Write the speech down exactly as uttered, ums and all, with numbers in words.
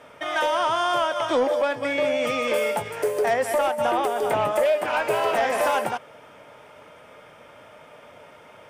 ना तू बनी ऐसा नाना ऐसा ना